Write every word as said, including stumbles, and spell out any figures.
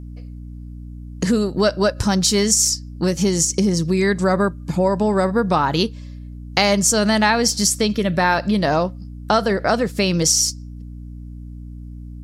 who what what punches with his his weird rubber, horrible rubber body. And so then I was just thinking about, you know, other other famous